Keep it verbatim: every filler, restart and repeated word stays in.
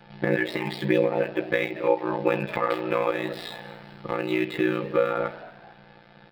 And there seems to be a lot of debate over wind farm noise on YouTube. Uh,